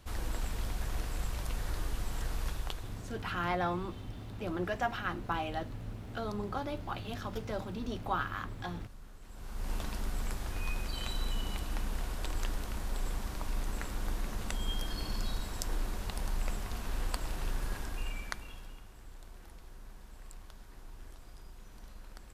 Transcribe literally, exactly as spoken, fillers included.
สุดท้ายแล้วเดี๋ยวมันก็จะผ่านไปแล้วเออมึงก็ได้ปล่อยให้เขาไปเจอคนที่ดีกว่าเออ